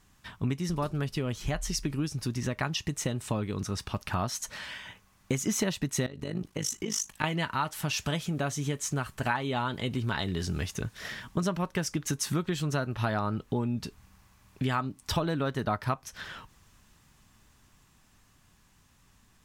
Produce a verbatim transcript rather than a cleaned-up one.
Und mit diesen Worten möchte ich euch herzlichst begrüßen zu dieser ganz speziellen Folge unseres Podcasts. Es ist sehr speziell, denn es ist eine Art Versprechen, das ich jetzt nach drei Jahren endlich mal einlösen möchte. Unseren Podcast gibt es jetzt wirklich schon seit ein paar Jahren und wir haben tolle Leute da gehabt.